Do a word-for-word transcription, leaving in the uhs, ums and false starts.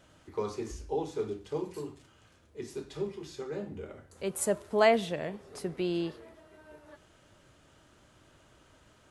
Because it's also the total, it's the total surrender. It's a pleasure to be